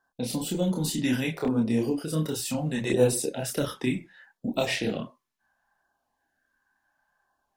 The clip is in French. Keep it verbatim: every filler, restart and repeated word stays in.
Elles sont souvent considérées comme des représentations des déesses Astarté ou Ashéra.